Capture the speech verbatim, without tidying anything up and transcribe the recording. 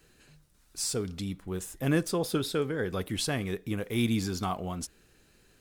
so deep with, and it's also so varied. Like you're saying, you know, eighties is not one.